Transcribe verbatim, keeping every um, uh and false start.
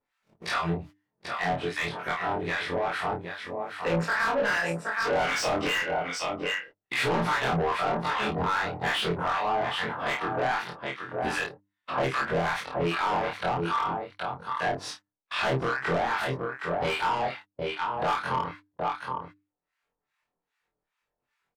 No. Thanks for coming. Thanks for watching. Thanks for watching. Thanks for having us. Thanks for having us. Having us on there. If you want to find out more about why, actually, why, actually, Hyperdraft, Hyperdraft, visit hyperdraft A I dot com. That's hyperdraft A I dot com.